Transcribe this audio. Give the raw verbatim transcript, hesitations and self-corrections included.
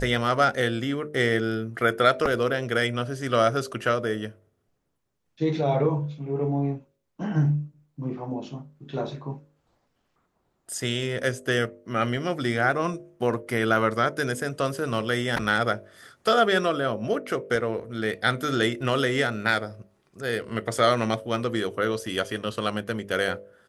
Se llamaba el libro, el retrato de Dorian Gray. No sé si lo has escuchado de ella. Sí, claro, es un libro muy, muy famoso, un clásico. Sí, este, a mí me obligaron porque la verdad en ese entonces no leía nada. Todavía no leo mucho, pero le, antes leí, no leía nada. Eh, me pasaba nomás jugando videojuegos y haciendo solamente mi tarea.